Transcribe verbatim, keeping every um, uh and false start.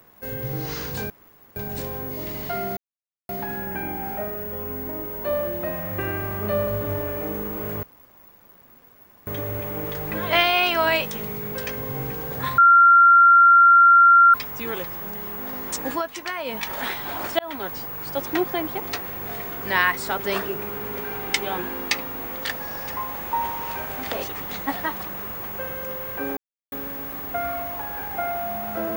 Hey, hoi. Tuurlijk. Hoeveel heb je bij je? tweehonderd. Is dat genoeg, denk je? Nou, zat denk ik. Ja. Oké. Okay.